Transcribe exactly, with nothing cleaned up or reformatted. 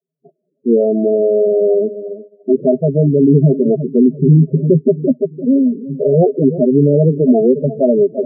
Como usar papel de lija como papel higiénico o usar vinagre como gotas para